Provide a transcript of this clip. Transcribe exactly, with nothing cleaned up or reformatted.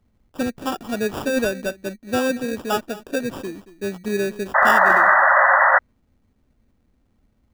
Kantha had asserted that the village's lack of courtesy was due to his poverty.